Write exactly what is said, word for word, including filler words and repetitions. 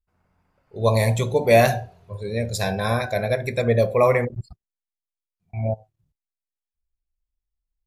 Uang yang cukup ya, maksudnya ke sana, karena kan kita beda pulau nih. Mas.